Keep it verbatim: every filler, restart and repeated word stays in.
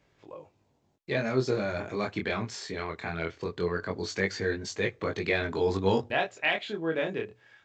flow. Yeah, that was a, a lucky bounce. You know, it kind of flipped over a couple sticks here in the stick, but again, a goal's a goal. That's actually where it ended.